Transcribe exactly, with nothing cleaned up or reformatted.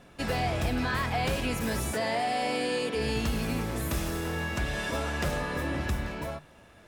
In my eighties Mercedes.